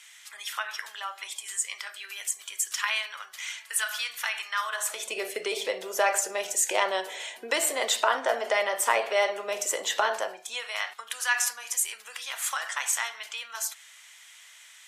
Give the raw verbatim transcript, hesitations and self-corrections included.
Und ich freue mich unglaublich, dieses Interview jetzt mit dir zu teilen, und es ist auf jeden Fall genau das Richtige für dich, wenn du sagst, du möchtest gerne ein bisschen entspannter mit deiner Zeit werden, du möchtest entspannter mit dir werden und du sagst, du möchtest eben wirklich erfolgreich sein mit dem, was du